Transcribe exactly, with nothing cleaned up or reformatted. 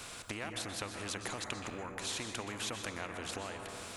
The absence of his accustomed work seemed to leave something out of his life.